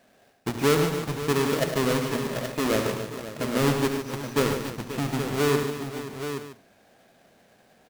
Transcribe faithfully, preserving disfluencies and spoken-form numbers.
The Germans considered Operation Austerlitz a major success, achieving world